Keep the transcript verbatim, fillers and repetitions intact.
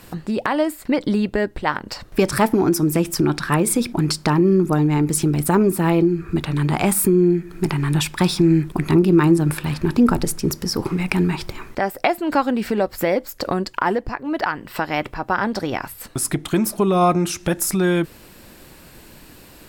die alles mit Liebe plant. Wir treffen uns um sechzehn Uhr dreißig und dann wollen wir ein bisschen beisammen sein, miteinander essen, miteinander sprechen und dann gemeinsam vielleicht noch den Gottesdienst besuchen, wer gern möchte. Das Essen kochen die Philipp selbst und alle packen mit an, verrät Papa Andreas. Es gibt Rindsrouladen, Spätzle.